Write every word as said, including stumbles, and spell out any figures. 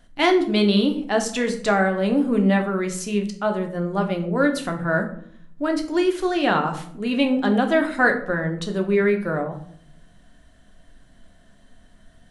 And Minnie, Esther's darling, who never received other than loving words from her, went gleefully off, leaving another heartburn to the weary girl.